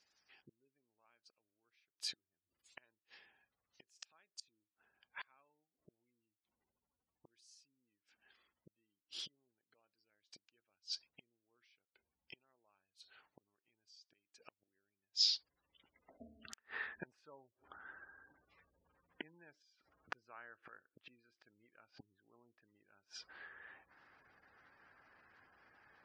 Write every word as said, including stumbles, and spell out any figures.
living lives of worship to Him. And it's tied to how we receive the healing that God desires to give us in worship in our lives when we're in a state of weariness. And so, in this desire for Jesus to meet us, and He's willing to meet us,